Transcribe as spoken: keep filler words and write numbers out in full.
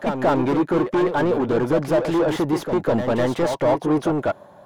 कामगिरी करपी आनी उदरगत जातली अशें दिसपी कंपन्यांचे स्टॉक वेंचून काड।